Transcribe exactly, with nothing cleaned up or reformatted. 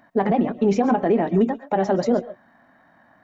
L'Acadèmia inicià una vertadera lluita per a la salvació del